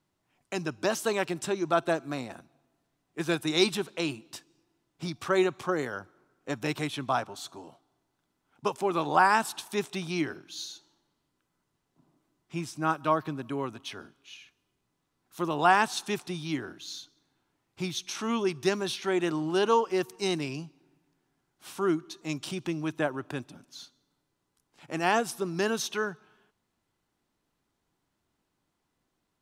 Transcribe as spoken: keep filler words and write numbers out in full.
And the best thing I can tell you about that man is that at the age of eight, he prayed a prayer at Vacation Bible School. But for the last fifty years, he's not darkened the door of the church. For the last fifty years, he's truly demonstrated little, if any, fruit in keeping with that repentance. And as the minister